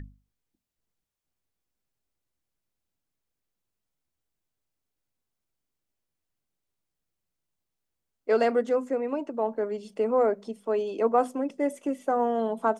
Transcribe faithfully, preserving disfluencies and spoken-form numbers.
Eu lembro de um filme muito bom que eu vi de terror, que foi. Eu gosto muito desses que são fatos